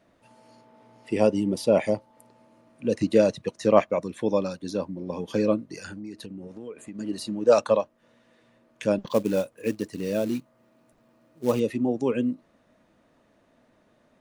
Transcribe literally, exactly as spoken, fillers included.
في هذه المساحة التي جاءت باقتراح بعض الفضلاء جزاهم الله خيرا لأهمية الموضوع في مجلس مذاكرة كان قبل عدة ليالي، وهي في موضوع